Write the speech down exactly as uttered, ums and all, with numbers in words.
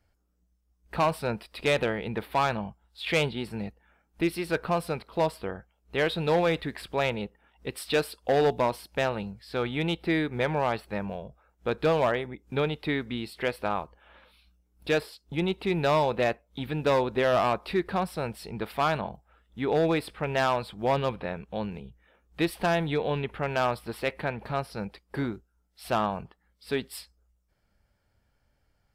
consonant together in the final. Strange, isn't it? This is a consonant cluster. There's no way to explain it. It's just all about spelling, so you need to memorize them all. But don't worry, no need to be stressed out. Just you need to know that even though there are two consonants in the final, you always pronounce one of them only. This time you only pronounce the second consonant gu sound. So it's